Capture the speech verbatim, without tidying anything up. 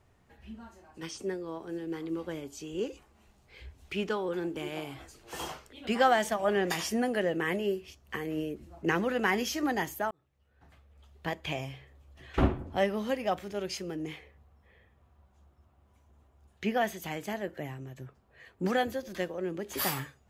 맛있는 거 오늘 많이 먹어야지. 비도 오는데 비가 와서 오늘 맛있는 거를 많이 아니 나무를 많이 심어놨어. 밭에. 아이고 허리가 아프도록 심었네. 비가 와서 잘 자랄 거야 아마도. 물 안 줘도 되고 오늘 멋지다.